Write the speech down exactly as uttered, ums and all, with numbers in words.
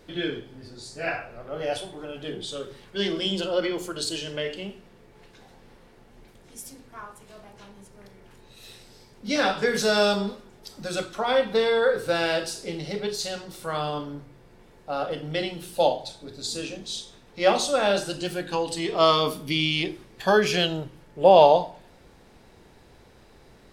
you do. And he says, yeah, okay, that's what we're going to do. So it really leans on other people for decision making. He's too proud to go back on his word. Yeah, there's um there's a pride there that inhibits him from uh, admitting fault with decisions. He also has the difficulty of the Persian law